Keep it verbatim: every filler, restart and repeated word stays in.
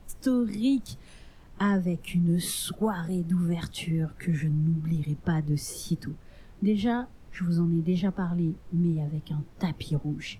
historique avec une soirée d'ouverture que je n'oublierai pas de sitôt. Déjà, je vous en ai déjà parlé, mais avec un tapis rouge.